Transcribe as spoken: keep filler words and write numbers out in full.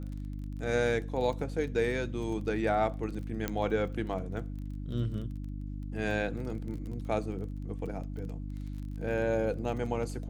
é, coloca essa ideia do, da I A, por exemplo, em memória primária, né? Uhum. É, no, no caso, eu, eu falei errado, perdão. É, na memória secundária.